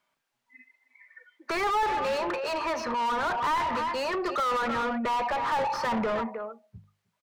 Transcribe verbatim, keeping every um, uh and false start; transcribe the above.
They were named in his honor and became the governor Bacon Alexander.